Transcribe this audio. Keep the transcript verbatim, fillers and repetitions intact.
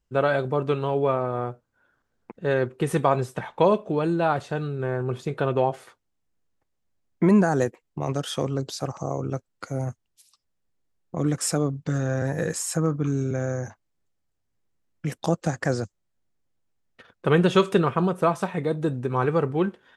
ده رأيك برضو ان هو آه، كسب عن استحقاق ولا عشان المنافسين كانوا ضعاف؟ من ده على ده ما اقدرش اقول لك بصراحة، اقول لك اقول لك سبب السبب ال- القاطع كذا. طب انت شفت ان محمد صلاح صح يجدد مع ليفربول؟